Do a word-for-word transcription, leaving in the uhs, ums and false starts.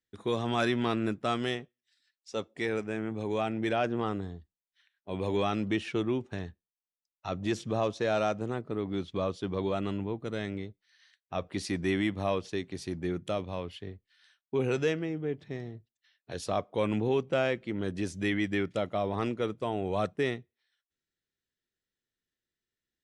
देखो, हमारी मान्यता में सबके हृदय में भगवान विराजमान है और भगवान विश्व रूप है। आप जिस भाव से आराधना करोगे उस भाव से भगवान अनुभव कराएंगे। आप किसी देवी भाव से, किसी देवता भाव से, वो हृदय में ही बैठे हैं। ऐसा आपको अनुभव होता है कि मैं जिस देवी देवता का आह्वान करता हूँ वो आते हैं।